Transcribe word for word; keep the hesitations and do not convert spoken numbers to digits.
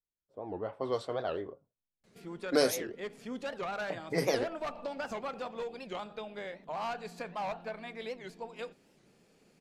तो हम بيحفظوا اسامي لعيبه. फ्यूचर का ماشي. एक एक फ्यूचर जो आ रहा है यहाँ से उन वक्तों का सबर जब लोग नहीं जानते होंगे। आज इससे बात करने के लिए इसको